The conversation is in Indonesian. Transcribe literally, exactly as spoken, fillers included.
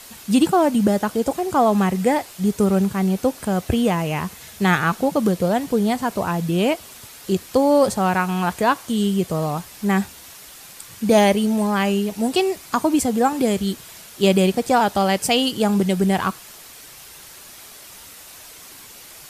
Jadi kalau di Batak itu kan kalau marga diturunkan itu ke pria ya. Nah aku kebetulan punya satu adik itu seorang laki-laki gitu loh. Nah dari mulai mungkin aku bisa bilang dari ya dari kecil atau let's say yang benar-benar aku